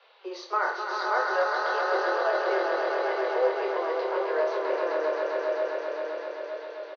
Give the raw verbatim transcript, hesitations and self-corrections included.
He's smart, smart enough to keep his intellect hidden and fool people into underestimating him.